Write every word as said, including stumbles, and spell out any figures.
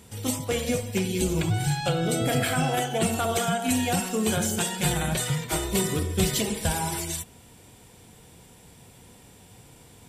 Tuh peyuk tiung, pelukan hangat yang tak lagi aku rasakan. Aku butuh cinta.